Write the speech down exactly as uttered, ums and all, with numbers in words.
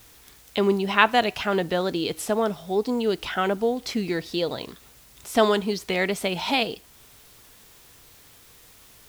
And when you have that accountability, it's someone holding you accountable to your healing. Someone who's there to say, hey,